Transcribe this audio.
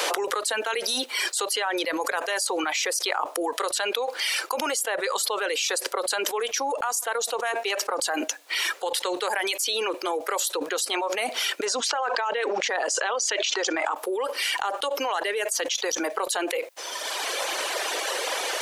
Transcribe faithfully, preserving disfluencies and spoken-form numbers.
půl procenta lidí, sociální demokraté jsou na šest a půl procenta, komunisté by oslovili šest procent voličů a starostové pět procent. Pod touto hranicí nutnou pro vstup do sněmovny by zůstala K D U Č S L se čtyřmi a půl a TOP nula devět se čtyřmi procenty.